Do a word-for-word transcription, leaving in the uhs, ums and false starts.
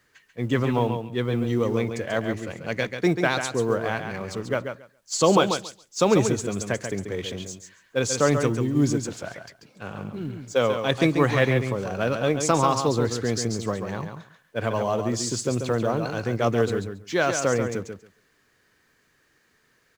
and giving them, giving you a link to everything. Like, I think that's where we're at now. Is we've got so much, so many systems texting patients that it's starting to lose its effect. Um, so I think we're heading for that. I, I think some hospitals are experiencing this right now that have a lot of these systems turned on. I think others are just starting to